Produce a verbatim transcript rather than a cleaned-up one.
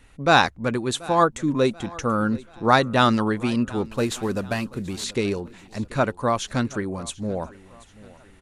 back, but it was far too late to turn, ride down the ravine to a place where the bank could be scaled, and cut across country once more.